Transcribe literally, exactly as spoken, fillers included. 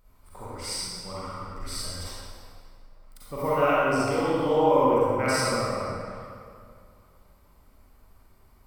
Of course, one hundred percent. Before that was Guildhall with Mesmer.